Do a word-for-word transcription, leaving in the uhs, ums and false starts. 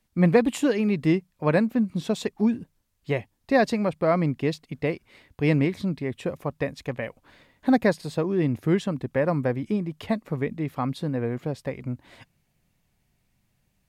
Men hvad betyder egentlig det, og hvordan vil den så se ud? Ja, det har jeg tænkt mig at spørge min gæst i dag, Brian Mikkelsen, direktør for Dansk Erhverv. Han har kastet sig ud i en følsom debat om, hvad vi egentlig kan forvente i fremtiden af velfærdsstaten.